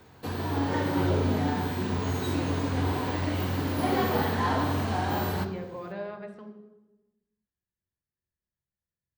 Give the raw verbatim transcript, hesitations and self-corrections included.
E agora vai ser um